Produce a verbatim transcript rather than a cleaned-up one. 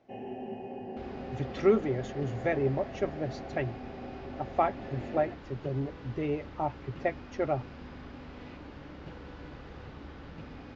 Vitruvius was very much of this type, a fact reflected in "De Architectura".